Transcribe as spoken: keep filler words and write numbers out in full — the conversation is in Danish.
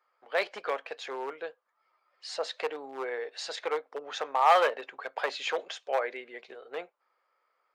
rigtig godt kan tåle det, så skal du, øh, så skal du ikke bruge så meget af det. Du kan præcisionssprøjte i virkeligheden, ikke?